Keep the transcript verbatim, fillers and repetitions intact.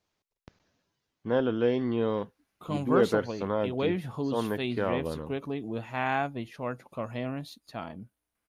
Nel legno i due personaggi Conversely, a wave whose phase drifts quickly will have a short coherence time.